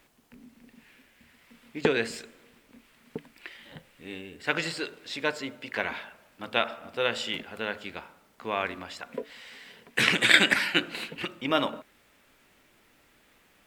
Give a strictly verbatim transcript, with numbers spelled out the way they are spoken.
以上です。えー、昨日しがつついたちからまた新しい働きが加わりました。今の